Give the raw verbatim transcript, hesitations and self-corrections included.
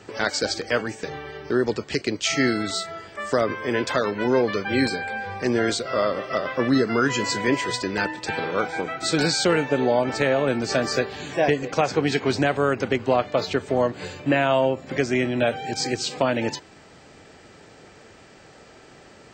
access to everything. They're able to pick and choose from an entire world of music, and there's a, a, a re-emergence of interest in that particular art form. So this is sort of the long tail in the sense that exactly. classical music was never the big blockbuster form. Now, because of the internet, it's, it's finding its